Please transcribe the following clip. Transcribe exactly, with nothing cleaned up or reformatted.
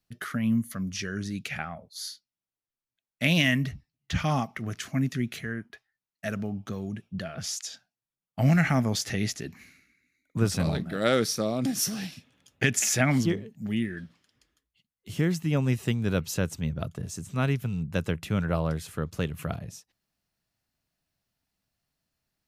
cream from Jersey cows, and topped with twenty-three karat edible gold dust. I wonder how those tasted. Listen, like gross, honestly. It sounds Here, weird. Here's the only thing that upsets me about this. It's not even that they're two hundred dollars for a plate of fries.